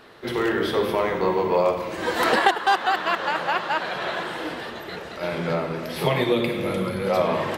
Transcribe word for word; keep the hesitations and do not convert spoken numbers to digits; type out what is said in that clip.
Twitter, you're so funny, blah, blah, blah. and, um, so, funny looking, by the way. That's uh,